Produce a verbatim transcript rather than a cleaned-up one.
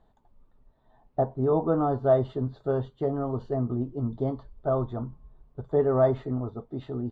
At the organisation's first General Assembly in Ghent, Belgium, the federation was officially